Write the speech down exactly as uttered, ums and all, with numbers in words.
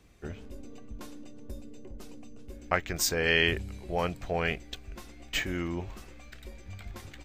I can say one point two